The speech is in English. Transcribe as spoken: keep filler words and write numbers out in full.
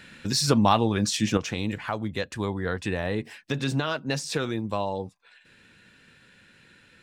This is a model of institutional change of how we get to where we are today that does not necessarily involve